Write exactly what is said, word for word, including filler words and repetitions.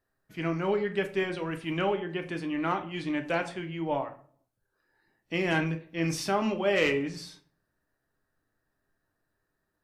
If you don't know what your gift is, or if you know what your gift is and you're not using it, that's who you are. And in some ways,